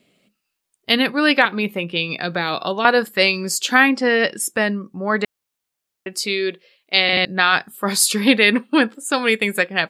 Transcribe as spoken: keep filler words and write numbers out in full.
And it really got me thinking about a lot of things, trying to spend more days in gratitude and not frustrated with so many things that can happen